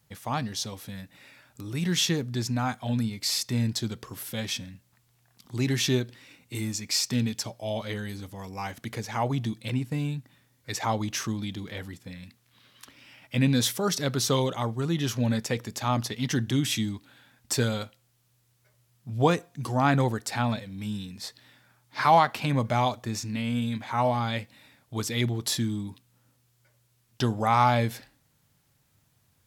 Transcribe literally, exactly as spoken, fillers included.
find yourself in. Leadership does not only extend to the profession. Leadership is extended to all areas of our life, because how we do anything is how we truly do everything. And in this first episode, I really just want to take the time to introduce you to what Grind Over Talent means, how I came about this name, how I was able to derive